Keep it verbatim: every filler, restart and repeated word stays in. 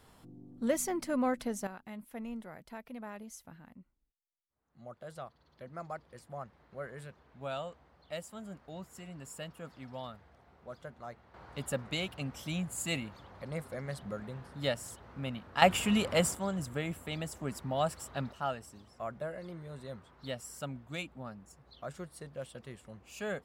Listen to Mortaza and Fanindra talking about Isfahan. Mortaza, tell me about Isfahan. Where is it? Well, Isfahan's an old city in the center of Iran. What's it like? It's a big and clean city. Any famous buildings? Yes, many. Actually, Isfahan is very famous for its mosques and palaces. Are there any museums? Yes, some great ones. I should see the city soon. Sure,